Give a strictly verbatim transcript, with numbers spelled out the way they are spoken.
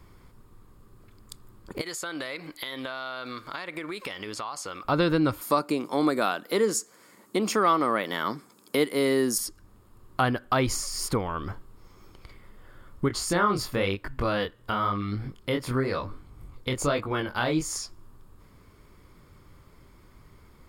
It is Sunday, and um, I had a good weekend. It was awesome. Other than the fucking, oh my god. It is, in Toronto right now, it is an ice storm. Which sounds fake, but um, it's real. It's like when ice